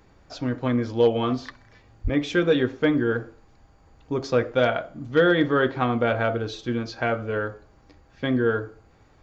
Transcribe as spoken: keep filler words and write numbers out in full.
when you're playing these low ones, make sure that your finger looks like that. Very, very common bad habit is students have their finger